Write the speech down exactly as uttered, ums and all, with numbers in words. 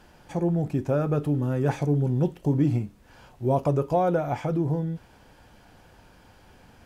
يحرم كتابة ما يحرم النطق به. وقد قال أحدهم: